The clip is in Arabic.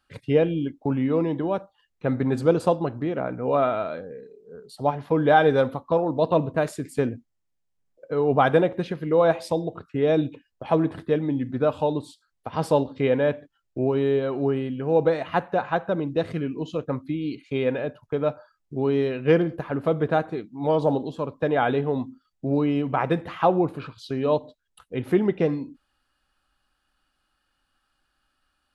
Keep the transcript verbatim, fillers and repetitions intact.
اغتيال كوليوني دوت كان بالنسبه لي صدمه كبيره، اللي هو صباح الفل يعني، ده مفكره البطل بتاع السلسله. وبعدين اكتشف اللي هو يحصل له اغتيال، محاوله اغتيال من البدايه خالص، فحصل خيانات و- واللي هو بقى حتى حتى من داخل الاسره كان في خيانات وكده، وغير التحالفات بتاعت معظم الاسر التانية عليهم. وبعدين تحول في شخصيات الفيلم كان.